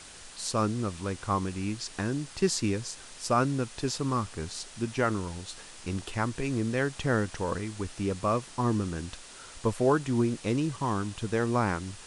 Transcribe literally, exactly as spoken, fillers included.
son of Lycomedes, and Tisias, son of Tisimachus, the generals, encamping in their territory with the above armament, before doing any harm to their land,